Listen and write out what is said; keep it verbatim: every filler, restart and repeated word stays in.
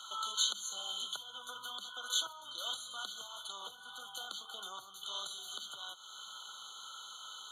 E che ci sei? Ti chiedo perdono per ciò che ho sbagliato, per tutto il tempo che non ho dedicato.